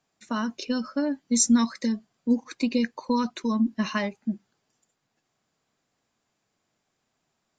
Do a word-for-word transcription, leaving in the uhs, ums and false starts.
Der Pfarrkirche ist noch der wuchtige Chorturm erhalten.